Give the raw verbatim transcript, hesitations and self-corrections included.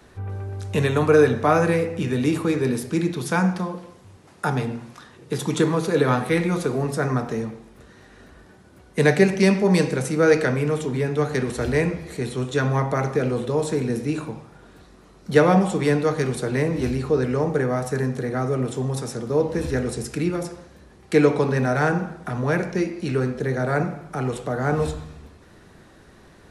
En el nombre del Padre, y del Hijo, y del Espíritu Santo. Amén. Escuchemos el Evangelio según San Mateo. En aquel tiempo, mientras iba de camino subiendo a Jerusalén, Jesús llamó aparte a los doce y les dijo: Ya vamos subiendo a Jerusalén, y el Hijo del Hombre va a ser entregado a los sumos sacerdotes y a los escribas, que lo condenarán a muerte y lo entregarán a los paganos,